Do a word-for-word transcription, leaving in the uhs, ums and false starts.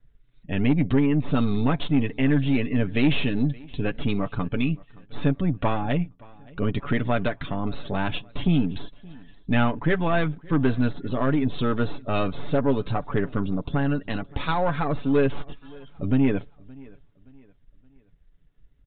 and maybe bring in some much-needed energy and innovation to that team or company simply by going to creative live dot com slash teams. Now, Creative Live for Business is already in service of several of the top creative firms on the planet and a powerhouse list of many of the